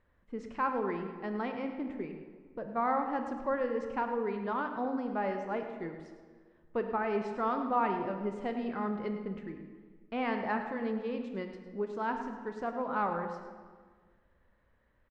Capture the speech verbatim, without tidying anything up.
his cavalry and light infantry, but Varro had supported his cavalry not only by his light troops, but by a strong body of his heavy armed infantry, and after an engagement which lasted for several hours,